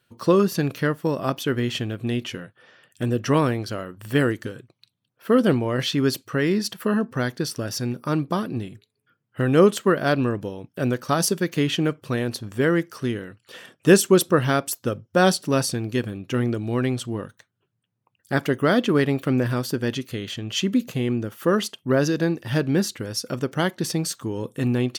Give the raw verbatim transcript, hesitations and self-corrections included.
close and careful observation of nature, and the drawings are very good. Furthermore, she was praised for her practice lesson on botany. Her notes were admirable, and the classification of plants very clear. This was perhaps the best lesson given during the morning's work. After graduating from the House of Education, she became the first resident headmistress of the practicing school in nineteen